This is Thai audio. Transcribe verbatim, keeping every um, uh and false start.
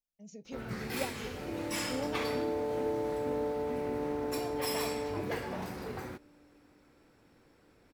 หนังสือพิมพ์วันนี้อยากรู้ไหม